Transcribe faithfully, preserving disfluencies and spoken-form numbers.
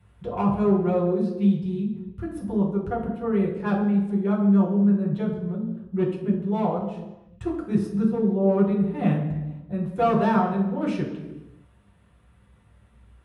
to Otto Rose, D D, principal of the Preparatory Academy for Young Noblemen and Gentlemen, Richmond Lodge, took this little lord in hand, and fell down and worshipped